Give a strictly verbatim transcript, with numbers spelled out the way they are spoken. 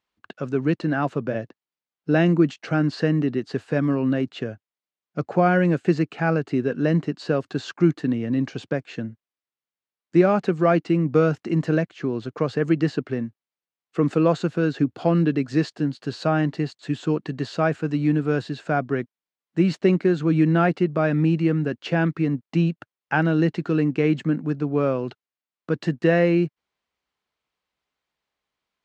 of the written alphabet, language transcended its ephemeral nature, acquiring a physicality that lent itself to scrutiny and introspection. The art of writing birthed intellectuals across every discipline, from philosophers who pondered existence to scientists who sought to decipher the universe's fabric. These thinkers were united by a medium that championed deep, analytical engagement with the world. But today,